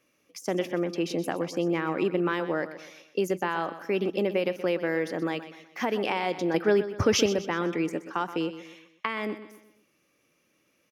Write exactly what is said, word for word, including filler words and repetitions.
extended fermentations that we're seeing now, or even my work, is about creating innovative flavors and like cutting edge and like really pushing the boundaries of coffee. And